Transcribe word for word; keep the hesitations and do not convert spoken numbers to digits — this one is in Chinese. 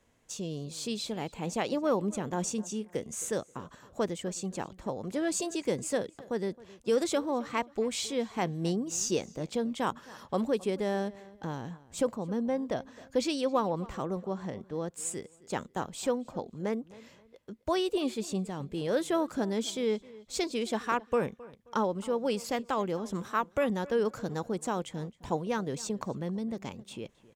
请施医师来谈一下，因为我们讲到心肌梗塞啊，或者说心绞痛，我们就说心肌梗塞，或者有的时候还不是很明显的征兆，我们会觉得呃胸口闷闷的。可是以往我们讨论过很多次，讲到胸口闷，不一定是心脏病，有的时候可能是甚至于是 heartburn 啊，我们说胃酸倒流什么 heartburn 啊，都有可能会造成同样的有心口闷闷的感觉。